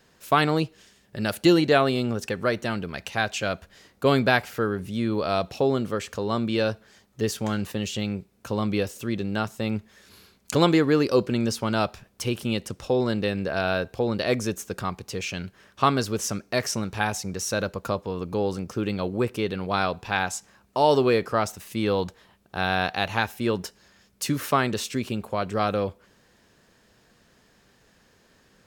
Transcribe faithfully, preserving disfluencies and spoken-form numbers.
Finally, enough dilly-dallying, let's get right down to my catch-up. Going back for review, uh, Poland versus Colombia. This one finishing Colombia three to nothing. Colombia really opening this one up, taking it to Poland, and uh, Poland exits the competition. James with some excellent passing to set up a couple of the goals, including a wicked and wild pass all the way across the field uh, at half field to find a streaking Cuadrado.